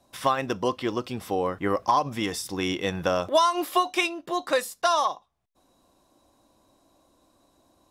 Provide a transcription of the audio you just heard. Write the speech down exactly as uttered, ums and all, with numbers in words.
find the book you're looking for, you're obviously in the wrong fucking bookstore.